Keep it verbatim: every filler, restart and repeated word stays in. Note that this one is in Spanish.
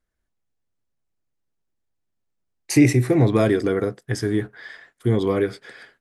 Sí, sí, fuimos varios, la verdad, ese día. Fuimos varios.